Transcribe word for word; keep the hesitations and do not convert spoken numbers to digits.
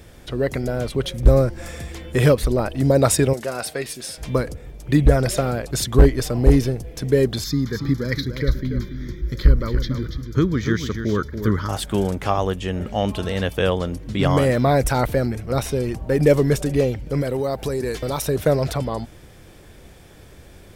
To recognize what you've done, it helps a lot. You might not see it on guys' faces, but deep down inside, it's great, it's amazing to be able to see that people actually care for you and care about what you do. Who was your support through high school and college and on to the N F L and beyond? Man, my entire family. When I say they never missed a game, no matter where I played at. When I say family, I'm talking about